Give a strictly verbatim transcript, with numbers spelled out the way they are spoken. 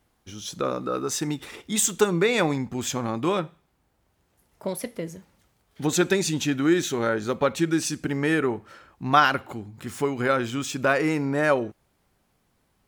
ajuste da, da, da CEMIG. Isso também é um impulsionador? Com certeza. Você tem sentido isso, Regis? A partir desse primeiro marco, que foi o reajuste da Enel,